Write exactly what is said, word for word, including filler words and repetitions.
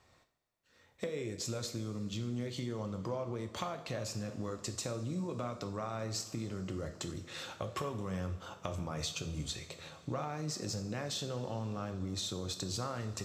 Hey, it's Leslie Odom Junior here on the Broadway Podcast Network to tell you about the Rise Theater Directory, a program of Maestro Music. Rise is a national online resource designed to